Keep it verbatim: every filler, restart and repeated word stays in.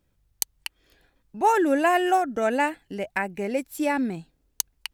Bɔlu la lɔ ɖɔ la le agelétia me.